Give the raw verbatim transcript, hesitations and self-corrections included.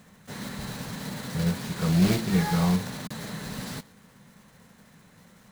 Né? Fica muito legal.